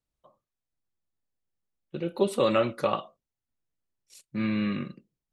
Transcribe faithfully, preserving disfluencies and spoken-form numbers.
それこそなんか、うん、